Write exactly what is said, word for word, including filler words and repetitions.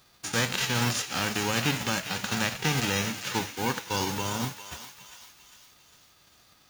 Fractions are divided by a connecting link through port call bound.